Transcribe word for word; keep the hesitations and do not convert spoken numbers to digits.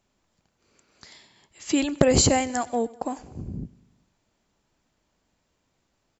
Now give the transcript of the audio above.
фильм прощай на окко